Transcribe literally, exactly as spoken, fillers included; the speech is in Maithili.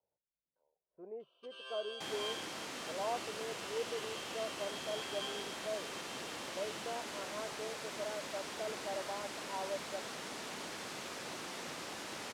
सुनिश्चित करू जे प्लॉट में पूर्ण रूप से समतल जमीन है, वैसे अहाँ के एकरा समतल करबाक आवश्यक